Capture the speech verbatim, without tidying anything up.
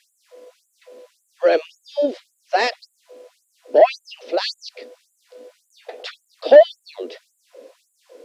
Remove that boiling flask. Too cold.